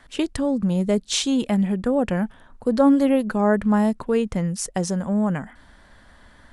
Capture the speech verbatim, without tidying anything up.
She told me that she and her daughter could only regard my acquaintance as an honor.